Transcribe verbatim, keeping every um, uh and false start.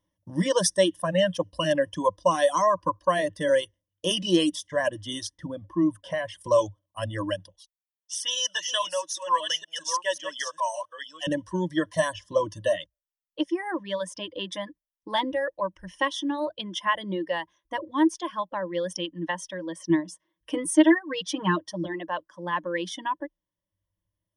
real estate financial planner to apply our proprietary eighty-eight strategies to improve cash flow on your rentals. See the show notes for a link to schedule your call and improve your cash flow today. If you're a real estate agent, lender, or professional in Chattanooga that wants to help our real estate investor listeners, consider reaching out to learn about collaboration opportunities.